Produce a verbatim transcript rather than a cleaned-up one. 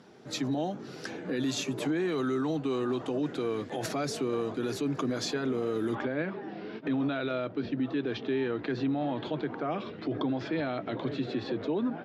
Effectivement, elle est située le long de l'autoroute en face de la zone commerciale Leclerc. Et on a la possibilité d'acheter quasiment trente hectares pour commencer à, à constituer cette zone.